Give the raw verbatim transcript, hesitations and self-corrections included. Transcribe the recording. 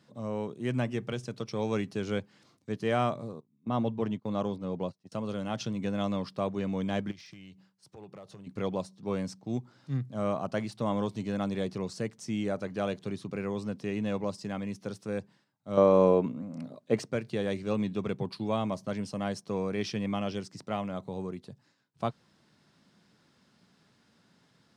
Jednak je presne to, čo hovoríte, že viete, ja mám odborníkov na rôzne oblasti. Samozrejme, náčelník generálneho štábu je môj najbližší spolupracovník pre oblasť vojenskú mm. a takisto mám rôznych generálnych riaditeľov sekcií a tak ďalej, ktorí sú pre rôzne tie iné oblasti na ministerstve uh, experti a ja ich veľmi dobre počúvam a snažím sa nájsť to riešenie manažersky správne, ako hovoríte. Fakt